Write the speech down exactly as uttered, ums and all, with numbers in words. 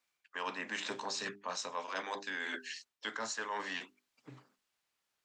Mais au début, je te conseille pas, ça va vraiment te, te casser l'envie.